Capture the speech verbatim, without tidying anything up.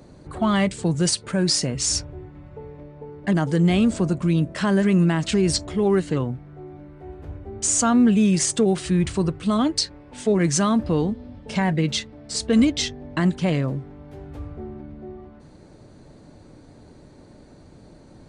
required for this process. Another name for the green coloring matter is chlorophyll. Some leaves store food for the plant, for example, cabbage, spinach, and kale.